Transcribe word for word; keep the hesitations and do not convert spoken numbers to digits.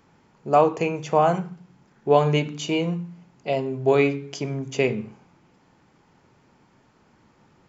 Lau Teng Chuan, Wong Lip Chin and Boey Kim Cheng